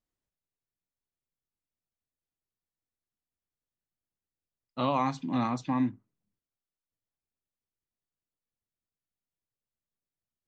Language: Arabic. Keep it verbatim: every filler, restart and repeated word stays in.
اه، اسمع اسمع عنه.